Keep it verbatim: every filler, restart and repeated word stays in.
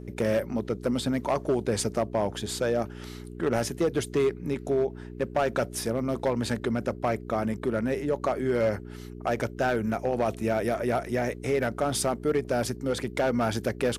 mutta tämmöisissä niin kuin akuuteissa tapauksissa. Ja kyllähän se tietysti niin kuin ne paikat, siellä on noin kolmekymmentä paikkaa, niin kyllä ne joka yö aika täynnä ovat ja, ja, ja, ja heidän kanssaan pyritään sitten myöskin käymään sitä keskustelua